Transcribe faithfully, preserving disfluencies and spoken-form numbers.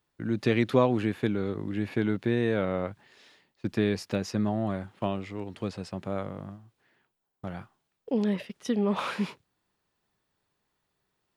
Le territoire où j'ai fait le où j'ai fait l'EP, heu, c'était c'était assez marrant, ouais. Enfin, je on trouvait ça sympa, heu, voilà. Ouais, effectivement.